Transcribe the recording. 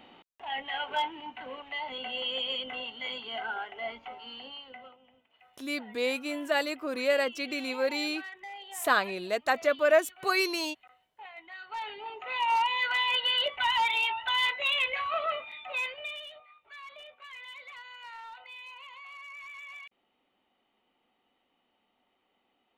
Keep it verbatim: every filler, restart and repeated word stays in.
इतली बेगीन जाली कुरियराची डिलिव्हरी. सांगिल्लें ताचे परस पयलीं.